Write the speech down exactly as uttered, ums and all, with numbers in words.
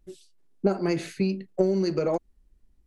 not my feet only, but also